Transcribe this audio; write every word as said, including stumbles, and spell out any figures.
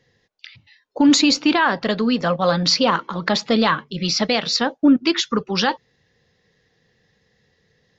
Consistirà a traduir del valencià al castellà i viceversa un text proposat.